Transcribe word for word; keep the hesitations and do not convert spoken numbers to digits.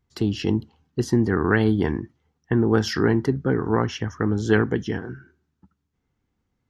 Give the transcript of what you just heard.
station is in the rayon and was rented by Russia from Azerbaijan.